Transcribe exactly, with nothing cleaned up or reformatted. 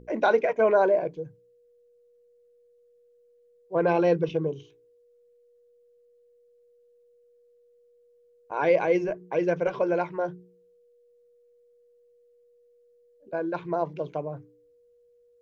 انت عليك اكله وانا عليا اكله، وانا عليا البشاميل. عاي... عايزه عايزه فراخ ولا لحمه؟ لا، اللحمه افضل طبعا.